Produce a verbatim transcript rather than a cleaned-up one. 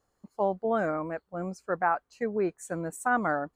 full bloom. It blooms for about two weeks in the summer.